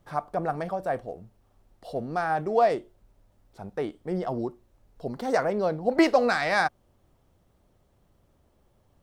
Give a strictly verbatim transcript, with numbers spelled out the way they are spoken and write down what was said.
ครับกำลังไม่เข้าใจผมผมมาด้วยสันติไม่มีอาวุธผมแค่อยากได้เงินผมผิดตรงไหนอ่ะ